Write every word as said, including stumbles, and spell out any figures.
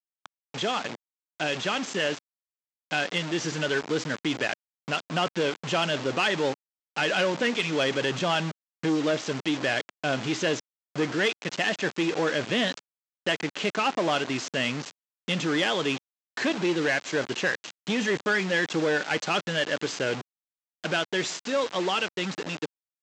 John. Uh, John says, uh, and this is another listener feedback, not not the John of the Bible, I, I don't think anyway, but a John who left some feedback. Um, he says, the great catastrophe or event that could kick off a lot of these things into reality could be the rapture of the church. He was referring there to where I talked in that episode about there's still a lot of things that need to